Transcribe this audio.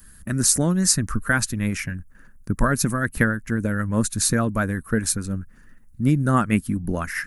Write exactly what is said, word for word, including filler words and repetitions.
And the slowness and procrastination, the parts of our character that are most assailed by their criticism, need not make you blush.